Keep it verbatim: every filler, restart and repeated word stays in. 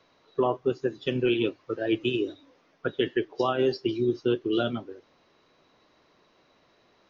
Blockers is generally a good idea, but it requires the user to learn of it.